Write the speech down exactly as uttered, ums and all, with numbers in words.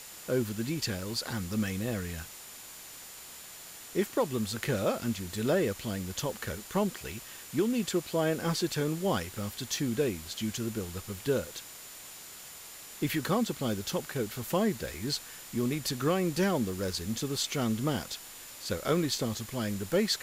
over the details and the main area. If problems occur and you delay applying the top coat promptly, you'll need to apply an acetone wipe after two days due to the build-up of dirt. If you can't apply the top coat for five days, you'll need to grind down the resin to the strand mat, so only start applying the base